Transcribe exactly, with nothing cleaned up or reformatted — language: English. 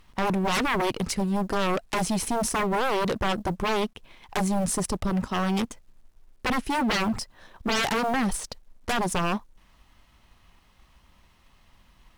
I would rather wait until you go, as you seem so worried about the break, as you insist upon calling it. But if you won't, why, I must. That is all."